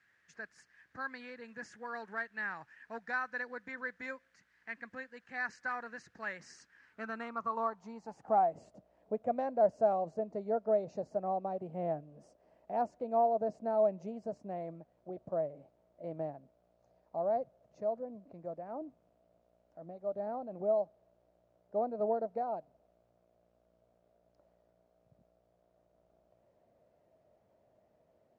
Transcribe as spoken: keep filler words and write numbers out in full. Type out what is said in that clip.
that's permeating this world right now. Oh God, that it would be rebuked and completely cast out of this place in the name of the Lord Jesus Christ. We commend ourselves into your gracious and almighty hands. Asking all of this now in Jesus' name, we pray. Amen. All right, children can go down, or may go down, and we'll go into the Word of God.